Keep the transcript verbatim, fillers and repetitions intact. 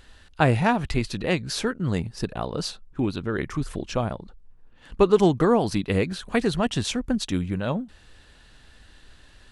"I have tasted eggs, certainly," said Alice, who was a very truthful child. "But little girls eat eggs quite as much as serpents do, you know."